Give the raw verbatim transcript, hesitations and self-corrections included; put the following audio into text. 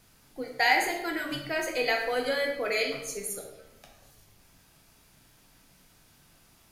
Dificultades económicas, el apoyo de Corel cesó.